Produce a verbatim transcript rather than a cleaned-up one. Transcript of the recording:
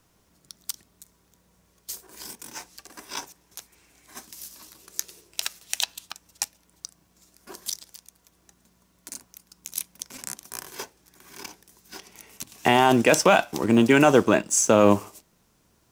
And guess what? We're going to do another blend. So